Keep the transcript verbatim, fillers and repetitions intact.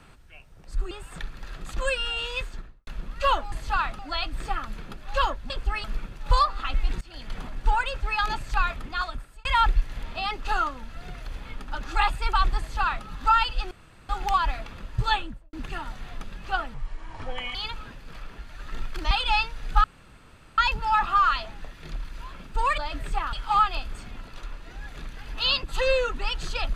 Squeeze. Squeeze. Go. Start. Legs down. Go. Three. Full high fifteen. forty-three on the start. Now let's sit up and go. Aggressive off the start. Right in the water. Blades and go. Good. Clean. Maiden. Five, five more high. forty. Legs down. On it. In two. Big shift.